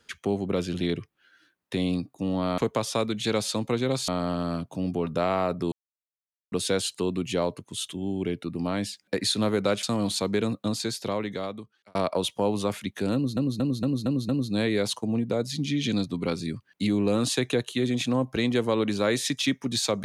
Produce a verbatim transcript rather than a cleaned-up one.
o povo brasileiro tem com a... foi passado de geração para geração, a, com o bordado, processo todo de autocostura e tudo mais. Isso, na verdade, é um saber ancestral ligado a, aos povos africanos, anos, anos, anos, anos, anos, né, e às comunidades indígenas do Brasil. E o lance é que aqui a gente não aprende a valorizar esse tipo de saber